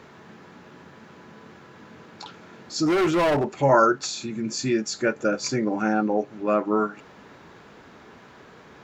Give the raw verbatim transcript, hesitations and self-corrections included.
So there's all the parts. You can see it's got the single handle lever.